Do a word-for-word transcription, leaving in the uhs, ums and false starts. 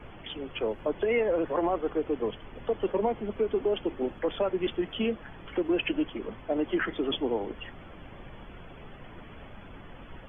Нічого. Оце є формат закритого доступу. Тобто формат закритого доступу посади дістають ті, хто ближче до тіла, а не ті, що це заслуговують.